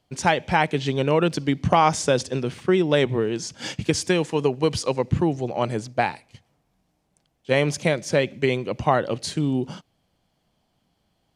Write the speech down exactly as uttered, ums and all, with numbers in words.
tight packaging in order to be processed into free laborers, he could still feel the whips of approval on his back. James can't take being a part of two